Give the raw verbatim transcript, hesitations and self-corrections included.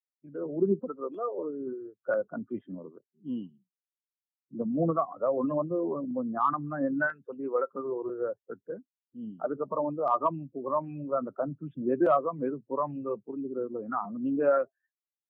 இதை உறுதிப்படுத்துறதுல ஒரு கன்ஃபியூஷன் வருது. இந்த மூணு தான். அதாவது ஒண்ணு வந்து ஞானம்னா என்னன்னு சொல்லி விளக்குறது ஒரு ஆஸ்பெக்ட். அதுக்கப்புறம் வந்து அகம் புறம் அந்த கன்ஃபியூஷன், எது அகம் எது புறம் புரிஞ்சுக்கிறதுல. ஏன்னா நீங்க